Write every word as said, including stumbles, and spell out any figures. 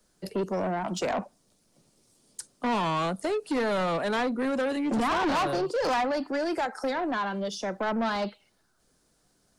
people around you. Aw, thank you. And I agree with everything you just said. Yeah, no, thank you. I like really got clear on that on this trip where I'm like,